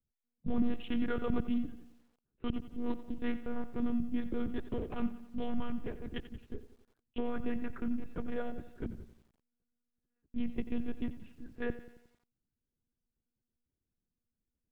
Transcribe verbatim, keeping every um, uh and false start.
Monya şehir adamı değil. Çocukluğu kuzey tarafının bir bölgesi olan Normandya'da geçmişti. Doğaya yakın yaşamaya alışkın. bin sekiz yüz yetmişlerde